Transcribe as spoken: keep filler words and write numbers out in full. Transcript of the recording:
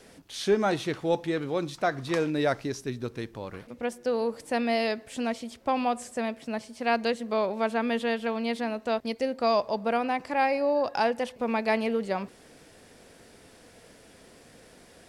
Trzymaj się, chłopie, bądź tak dzielny, jak jesteś do tej pory. Po prostu chcemy przynosić pomoc, chcemy przynosić radość, bo uważamy, że żołnierze no to nie tylko obrona kraju, ale też pomaganie ludziom.